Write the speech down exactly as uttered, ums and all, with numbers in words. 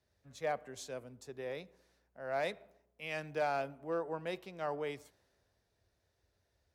chapter seven today, all right? And uh, we're, we're making our way through.